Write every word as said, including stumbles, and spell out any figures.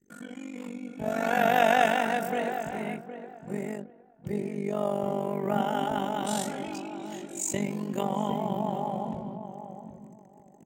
Everything will be alright. Sing on.